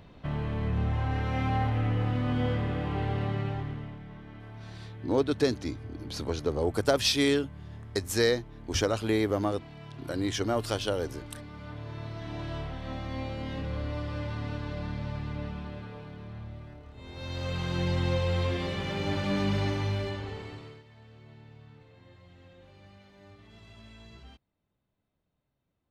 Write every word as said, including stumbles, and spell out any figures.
מאוד אותנטי, בסופו של דבר. הוא כתב שיר, את זה, הוא שלח לי ואמר, אני שומע אותך שר את זה.